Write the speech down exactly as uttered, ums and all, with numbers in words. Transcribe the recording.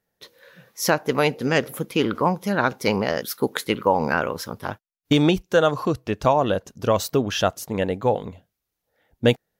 Så att det var inte möjligt att få tillgång till allting med skogstillgångar och sånt där. I mitten av sjuttiotalet drar storsatsningen igång. Men